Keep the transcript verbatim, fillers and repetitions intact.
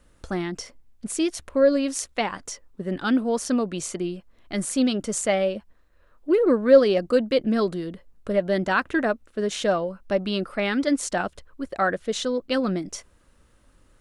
plant, and see its poor leaves fat with an unwholesome obesity, and seeming to say, "We were really a good bit mildewed, but have been doctored up for the show by being crammed and stuffed with artificial aliment."